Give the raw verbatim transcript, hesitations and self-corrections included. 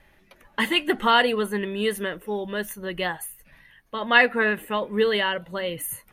I think the party was an amusement for most of the guests, but Micro felt really out of place.